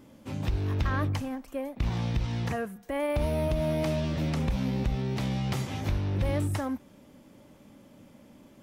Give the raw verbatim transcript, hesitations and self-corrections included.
I can't get out of bed. There's some